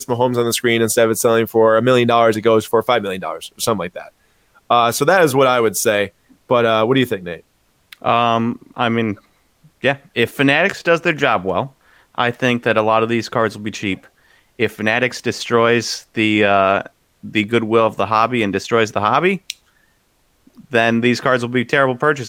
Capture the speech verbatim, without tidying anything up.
Mahomes on the screen, instead of it selling for a million dollars, it goes for five million dollars or something like that. Uh, so that is what I would say. But uh, what do you think, Nate? Um, I mean, yeah, if Fanatics does their job well, I think that a lot of these cards will be cheap. If Fanatics destroys the uh, the goodwill of the hobby and destroys the hobby, then these cards will be terrible purchases.